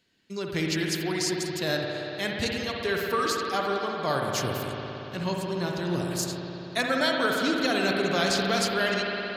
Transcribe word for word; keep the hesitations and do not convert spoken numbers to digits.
England Patriots forty-six to ten, and picking up their first ever Lombardi trophy, and hopefully not their last. And remember, if you've got an Echo device, request for any